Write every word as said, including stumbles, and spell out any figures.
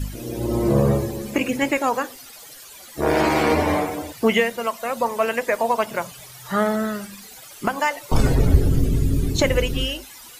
फिर किसने फेंका होगा? मुझे ऐसा लगता है बंगाल ने फेंका होगा कचरा। हाँ बंगाल। शर्वरी जी